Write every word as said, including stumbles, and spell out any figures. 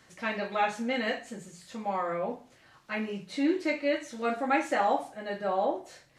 It's kind of last minute since it's tomorrow. I need two tickets, one for myself, an adult,